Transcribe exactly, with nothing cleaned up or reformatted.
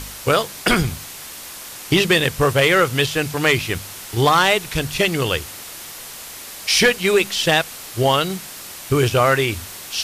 Well, he's been a purveyor of misinformation, lied continually. Should you accept one who has already